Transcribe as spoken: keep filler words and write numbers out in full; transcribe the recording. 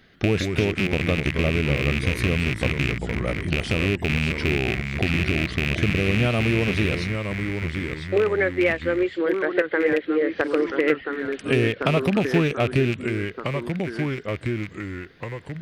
puesto importante clave la organización del Partido Popular. Y la saludo con mucho, con mucho gusto. Siempre, doña Ana, muy buenos días. Doña Ana, muy buenos días. Muy buenos días, lo mismo, el placer también es mío estar con ustedes. Eh, Ana, ¿cómo fue aquel, eh, Ana, cómo fue aquel, eh, Ana, ¿cómo